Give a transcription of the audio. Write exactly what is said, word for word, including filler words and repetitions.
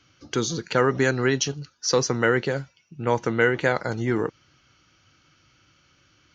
to the Caribbean region, South America, North America and Europe.